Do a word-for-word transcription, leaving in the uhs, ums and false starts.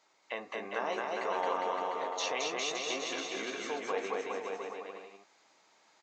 And the night gone changed into a beautiful wedding.